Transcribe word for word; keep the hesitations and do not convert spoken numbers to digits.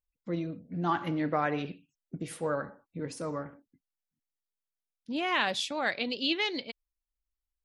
were you not in your body before you were sober? Yeah, sure. And even